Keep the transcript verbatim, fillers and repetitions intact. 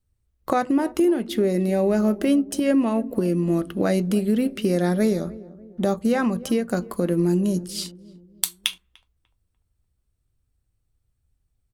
Kot matin ocwer-ni oweko piny tye ma okwe mot wa i digri piero aryo dok yamo tye ka kodo mang'ich.